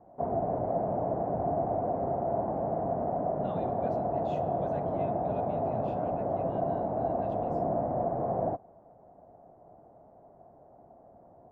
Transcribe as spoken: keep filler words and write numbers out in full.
Não, eu peço até desculpas aqui pela minha viajada aqui na, na, nas minhas